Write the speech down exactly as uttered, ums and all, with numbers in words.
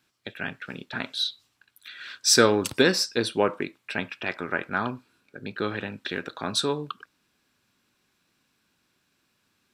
it ran twenty times. So this is what we're trying to tackle right now. Let me go ahead and clear the console.